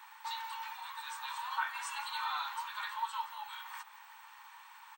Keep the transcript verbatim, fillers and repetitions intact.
陣取るポイントですね。このペース的にはそれから表情フォーム